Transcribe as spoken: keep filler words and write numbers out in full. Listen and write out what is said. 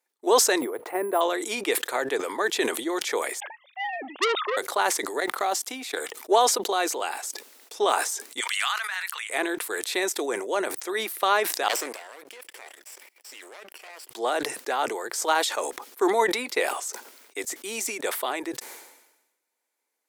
We'll send you a ten dollar e-gift card to the merchant of your choice. A classic Red Cross t-shirt while supplies last. Plus, you'll be automatically entered for a chance to win one of three five thousand dollar gift cards. See redcrossblood.org slash hope for more details. It's easy to find it.